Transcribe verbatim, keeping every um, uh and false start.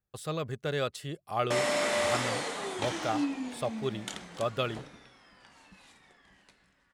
ଫସଲ ଭିତରେ ଅଛି ଆଳୁ, ଧାନ, ମକା, ସପୁରି, କଦଳୀ